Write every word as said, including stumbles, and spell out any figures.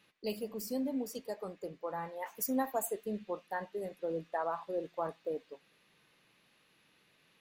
La ejecución de música contemporánea es una faceta importante dentro del trabajo del cuarteto.